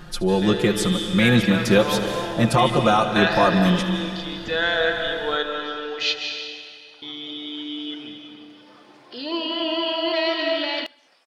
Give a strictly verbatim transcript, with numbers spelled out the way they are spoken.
So we'll look at some management tips and talk about the apartment industry.